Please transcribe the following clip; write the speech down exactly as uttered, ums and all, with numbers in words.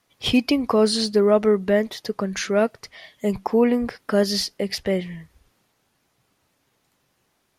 Heating causes the rubber band to contract and cooling causes expansion.